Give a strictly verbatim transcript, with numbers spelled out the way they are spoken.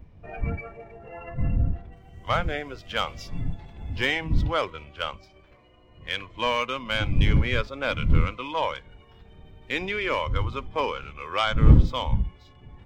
My name is Johnson, James Weldon Johnson. In Florida, men knew me as an editor and a lawyer. In New York, I was a poet and a writer of songs.